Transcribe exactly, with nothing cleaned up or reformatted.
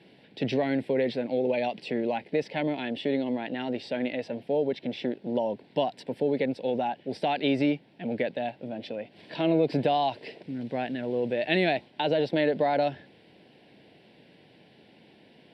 to drone footage, then all the way up to like this camera I am shooting on right now, the Sony A seven four, which can shoot log. But before we get into all that, we'll start easy and we'll get there eventually. Kind of looks dark. I'm gonna brighten it a little bit. Anyway, as I just made it brighter,